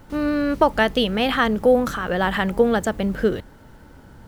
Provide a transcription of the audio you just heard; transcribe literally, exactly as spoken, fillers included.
อืมปกติไม่ทานกุ้งค่ะเวลาทานกุ้งแล้วจะเป็นผื่น